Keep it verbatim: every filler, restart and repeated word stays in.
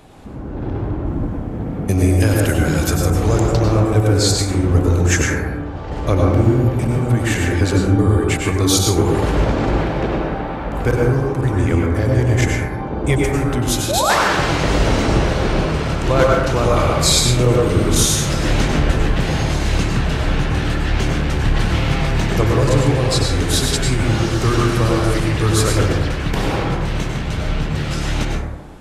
In the aftermath of the Black Cloud F S D revolution, a new innovation has emerged from the store. Federal Premium Ammunition introduces Black Cloud Snow Goose. The muzzle velocity of sixteen thirty-five feet per second.